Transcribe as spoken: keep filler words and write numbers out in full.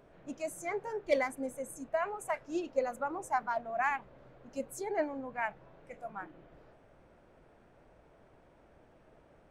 y que sientan que las necesitamos aquí y que las vamos a valorar y que tienen un lugar que tomar.